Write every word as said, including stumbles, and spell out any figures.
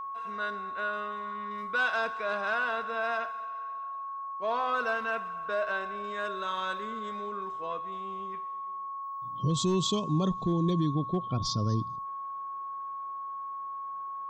من أنبأك هذا قال نبأني العليم الخبير xusuuso markuu nebigu ku qarsaday